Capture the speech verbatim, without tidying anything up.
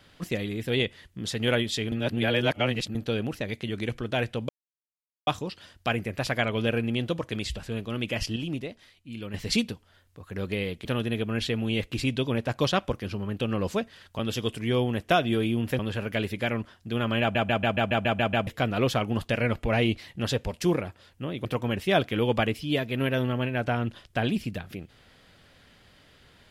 Murcia y le dice, oye, señora, según la ley del Ayuntamiento de Murcia, que es que yo quiero explotar estos bajos para intentar sacar algo de rendimiento porque mi situación económica es límite y lo necesito. Pues creo que, que esto no tiene que ponerse muy exquisito con estas cosas porque en su momento no lo fue. Cuando se construyó un estadio y un centro, cuando se recalificaron de una manera bla, bla, bla, bla, bla, bla, bla, bla, escandalosa algunos terrenos por ahí, no sé, por churra, ¿no? Y control comercial, que luego parecía que no era de una manera tan, tan lícita, en fin.